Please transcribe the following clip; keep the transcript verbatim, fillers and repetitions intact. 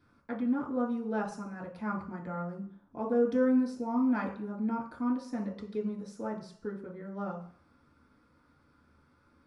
I do not love you less on that account, my darling, although during this long night you have not condescended to give me the slightest proof of your love."